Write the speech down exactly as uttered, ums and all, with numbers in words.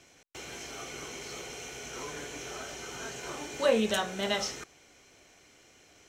Wait a minute.